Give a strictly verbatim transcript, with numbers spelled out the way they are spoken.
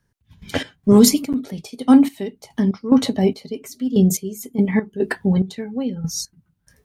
Rosie completed on foot and wrote about her experiences in her book "Winter Wales".